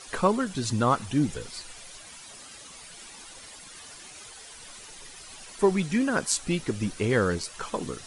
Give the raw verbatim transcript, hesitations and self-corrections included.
Color does not do this. For we do not speak of the air as color,